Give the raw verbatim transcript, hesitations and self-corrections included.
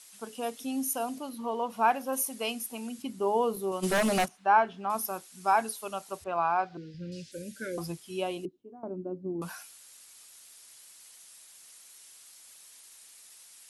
porque aqui em Santos rolou vários acidentes, tem muito idoso andando na cidade, nossa, vários foram atropelados, foi um caos aqui, e aí eles tiraram das ruas.